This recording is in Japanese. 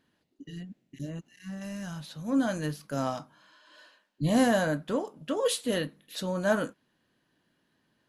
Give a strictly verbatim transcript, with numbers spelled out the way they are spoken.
えええあ、そうなんですか。ねえ、ど、どうしてそうなる。